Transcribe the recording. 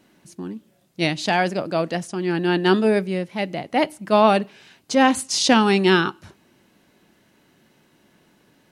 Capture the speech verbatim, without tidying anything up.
this morning? Yeah, Shara's got gold dust on you. I know a number of you have had that. That's God just showing up.